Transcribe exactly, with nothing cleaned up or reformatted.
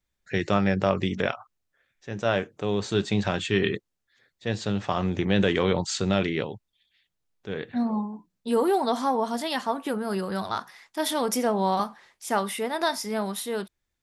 可以锻炼到力量。现在都是经常去健身房里面的游泳池那里游。对，嗯，游泳的话，我好像也好久没有游泳了。但是我记得我小学那段时间，我是有